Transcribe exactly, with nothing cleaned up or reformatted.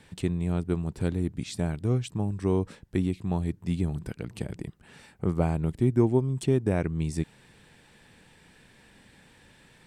که نیاز به مطالعه بیشتر داشت ما اون رو به یک ماه دیگه منتقل کردیم. و نکته دوم این که در میز